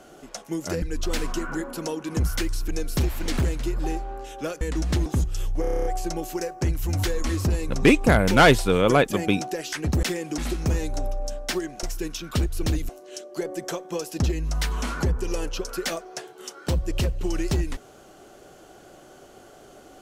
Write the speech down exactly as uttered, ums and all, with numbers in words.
Move them, they're trying to get ripped. I'm holding them sticks for them stiff and the grand get lit. Like handle bulls. We're Xing off with that bang from various angles. The beat kind of nice though. I like the beat. Dashing the candles, the mangled. Grim extension clips, I'm leaving. Grab the cup, pass the gin. Grab the line, chopped it up. Pop the cap, poured it in.